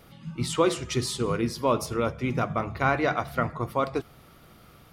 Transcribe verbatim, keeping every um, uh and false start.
I suoi successori svolsero l'attività bancaria a Francoforte.